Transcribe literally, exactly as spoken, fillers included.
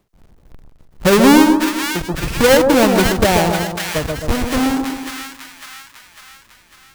Hello, it is sure to understand that simply